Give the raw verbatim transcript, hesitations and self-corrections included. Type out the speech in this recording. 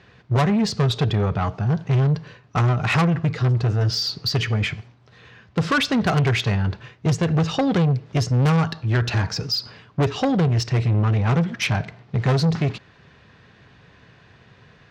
What are you supposed to do about that, and uh, how did we come to this situation? The first thing to understand is that withholding is not your taxes. Withholding is taking money out of your check, it goes into the account.